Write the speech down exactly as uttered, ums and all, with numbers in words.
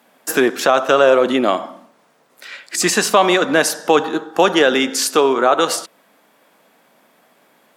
Přátelé, rodino, chci se s vámi dnes podělit s tou radostí,